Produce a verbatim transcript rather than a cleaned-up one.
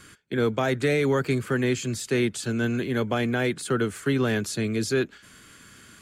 you know, by day working for nation states and then, you know, by night sort of freelancing? Is it